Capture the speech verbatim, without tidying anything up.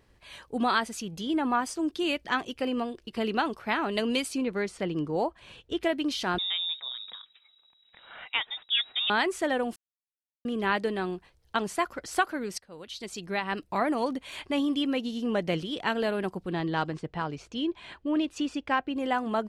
Umaasa si Dee na masungkit ang ikalimang, ikalimang crown ng Miss Universe sa linggo, ikalabing siyam sa larong minado ng ang Socceroos coach na si Graham Arnold na hindi magiging madali ang laro ng koponan laban sa Palestine, ngunit sisikapin nilang mag